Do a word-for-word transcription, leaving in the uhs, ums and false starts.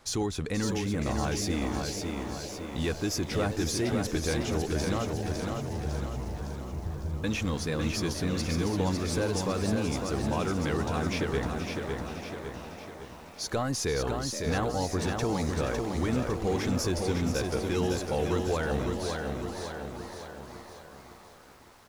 source of energy in the high seas. Yet this attractive savings potential is not conventional sailing systems can no longer satisfy the needs of modern maritime shipping. SkySails now offers a towing kite wind propulsion system that fulfills all requirements.